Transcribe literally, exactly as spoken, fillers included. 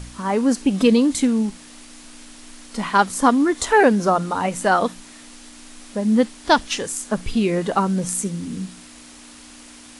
I was beginning to to have some returns on myself when the Duchess appeared on the scene.